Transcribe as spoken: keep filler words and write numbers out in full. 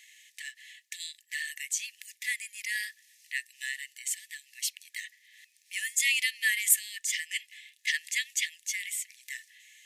더, 더 나아가지 못하느니라 라고 말한 데서 나온 것입니다. 면장이란 말에서 장은 담장 장자를 씁니다.